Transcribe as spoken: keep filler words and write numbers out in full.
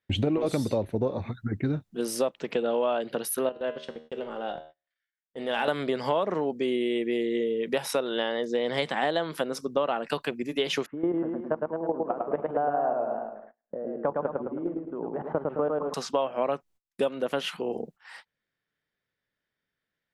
مش ده اللي هو كان بتاع بص الفضاء او حاجه زي كده؟ بالظبط كده، هو انترستيلر ده يا باشا بيتكلم على ان العالم بينهار وبيحصل يعني زي نهاية عالم، فالناس بتدور على كوكب جديد يعيشوا فيه، فبيسافروا وبعد رحلة لكوكب جديد، وبيحصل شوية قصص بقى وحوارات جامدة فشخ و...